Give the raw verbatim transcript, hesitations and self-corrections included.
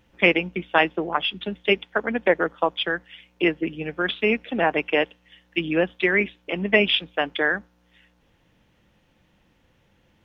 participating besides the Washington State Department of Agriculture is the University of Connecticut, the U S Dairy Innovation Center,